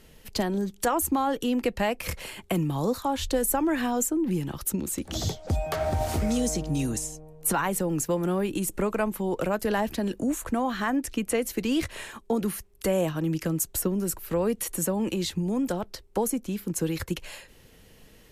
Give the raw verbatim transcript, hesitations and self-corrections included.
Channel das Mal im Gepäck. Ein Malkasten, Summerhouse und Weihnachtsmusik. Music News. Zwei Songs, die wir neu ins Programm von Radio Live Channel aufgenommen haben, gibt es jetzt für dich. Und auf den habe ich mich ganz besonders gefreut. Der Song ist Mundart, positiv und so richtig